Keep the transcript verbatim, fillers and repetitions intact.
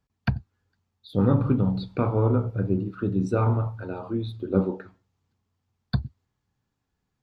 Son imprudente parole avait livré des armes à la ruse de l'avocat.